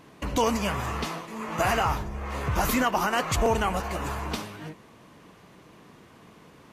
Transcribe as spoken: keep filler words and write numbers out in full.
दो नियम है। पहला, हसीना बहाना छोड़ना मत करो।